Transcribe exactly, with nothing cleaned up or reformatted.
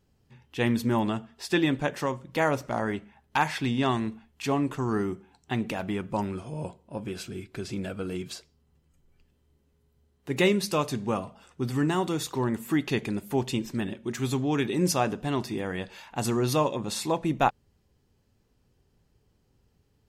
James Milner, Stilian Petrov, Gareth Barry, Ashley Young, John Carew, and Gabby Agbonlahor, obviously, because he never leaves. The game started well, with Ronaldo scoring a free kick in the fourteenth minute, which was awarded inside the penalty area as a result of a sloppy back